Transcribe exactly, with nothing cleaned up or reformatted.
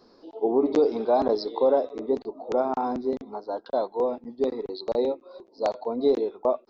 uburyo inganda zikora ibyo dukura hanze nka za caguwa n'ibyoherezwayo zakongererwa